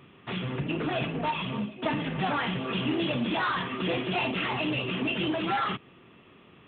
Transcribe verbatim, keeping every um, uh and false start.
You play it back, just one. You need a job, just that tighten it, Nicki Minaj.